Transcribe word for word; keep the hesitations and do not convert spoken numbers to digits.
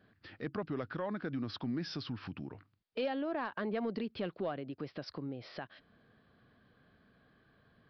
È proprio la cronaca di una scommessa sul futuro. E allora andiamo dritti al cuore di questa scommessa.